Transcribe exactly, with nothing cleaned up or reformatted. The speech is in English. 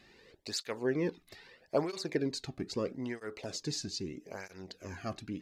discovering it. And we also get into topics like neuroplasticity and uh, how to be